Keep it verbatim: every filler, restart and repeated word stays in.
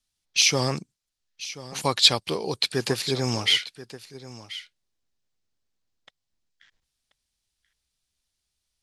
Şu an Şu an ufak çaplı o tip ufak hedeflerim çaplı o var. tip hedeflerim var.